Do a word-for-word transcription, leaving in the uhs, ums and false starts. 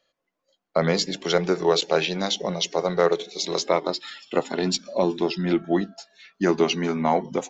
A més, disposem de dues pàgines on es poden veure totes les dades referents al dos mil vuit i al dos mil nou de